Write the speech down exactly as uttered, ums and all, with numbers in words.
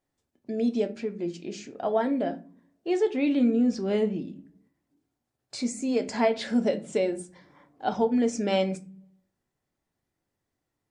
media privilege issue. I wonder, is it really newsworthy to see a title that says a homeless man